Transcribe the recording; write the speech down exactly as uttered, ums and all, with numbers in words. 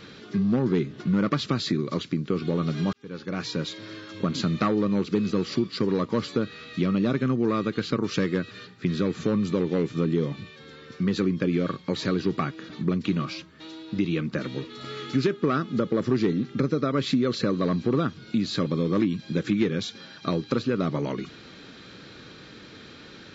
Molt bé, no era pas fàcil. Els pintors volen atmosferes grasses. Quan s'entaulen els vents del sud sobre la costa, hi ha una llarga nuvolada que s'arrossega fins al fons del golf de Lleó. Més a l'interior, el cel és opac, blanquinós, diríem tèrbol. Josep Pla, de Palafrugell, retratava així el cel de l'Empordà, i Salvador Dalí, de Figueres, el traslladava a l'oli.